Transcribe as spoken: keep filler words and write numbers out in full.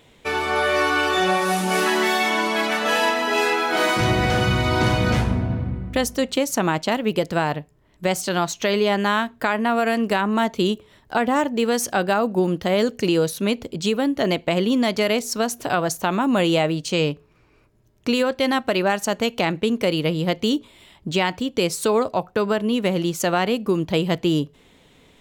પ્રસ્તુત છે સમાચાર વિગતવાર. વેસ્ટર્ન ઓસ્ટ્રેલિયાના કાર્નાવરન ગામમાંથી અઢાર દિવસ અગાઉ ગુમ થયેલ ક્લિઓ સ્મિથ જીવંત અને પહેલી નજરે સ્વસ્થ અવસ્થામાં મળી આવી છે. ક્લિઓ તેના પરિવાર સાથે કેમ્પિંગ કરી રહી હતી, જ્યાંથી તે સોળ ઓક્ટોબરની વહેલી સવારે ગુમ થઈ હતી.